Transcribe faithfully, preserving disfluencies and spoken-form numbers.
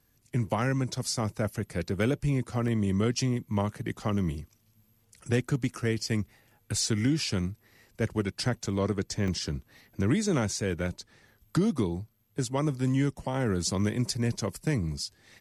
environment of South Africa, developing economy, emerging market economy, they could be creating a solution that would attract a lot of attention. And the reason I say that, Google is one of the new acquirers on the Internet of Things.